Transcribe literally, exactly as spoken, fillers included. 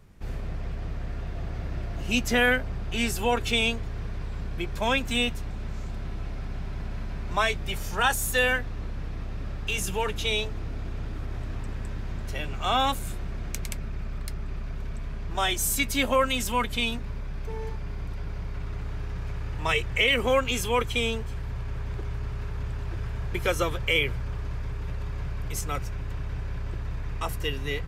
Heater is working. We pointed. My defroster is working. Turn off. My city horn is working. My air horn is working because of air. It's not after the